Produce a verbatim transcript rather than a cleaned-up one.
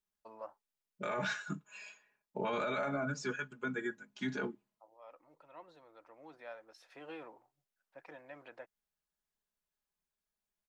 الله. آه. وانا انا عن نفسي بحب الباندا جدا، كيوت قوي. هو ممكن رمز من الرموز يعني، بس في غيره. فاكر النمر ده؟